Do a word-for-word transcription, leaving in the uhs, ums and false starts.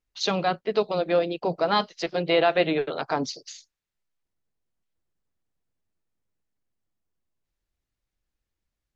オプションがあって、どこの病院に行こうかなって自分で選べるような感じです。